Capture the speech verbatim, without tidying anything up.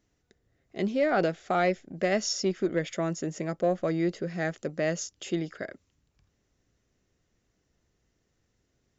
and here are the five best seafood restaurants in Singapore for you to have the best Chilli Crab.